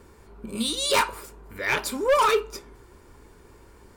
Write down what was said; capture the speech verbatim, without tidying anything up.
Yeah, that's right.